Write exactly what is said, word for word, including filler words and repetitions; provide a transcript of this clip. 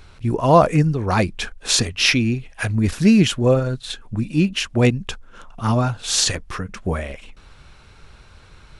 "You are in the right," said she, and with these words we each went our separate way.